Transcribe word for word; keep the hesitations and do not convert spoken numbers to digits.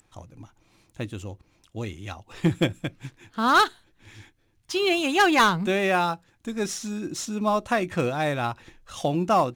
好的嘛。他就说我也要啊，金人也要养？对呀、啊，这个狮狮猫太可爱啦，红到